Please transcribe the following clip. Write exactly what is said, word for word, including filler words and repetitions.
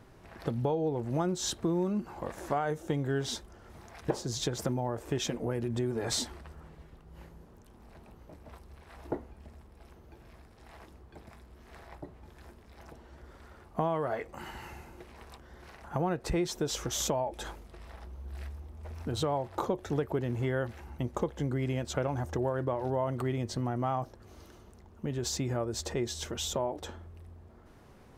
the bowl of one spoon or five fingers. This is just a more efficient way to do this. All right, I want to taste this for salt. There's all cooked liquid in here and cooked ingredients, so I don't have to worry about raw ingredients in my mouth. Let me just see how this tastes for salt.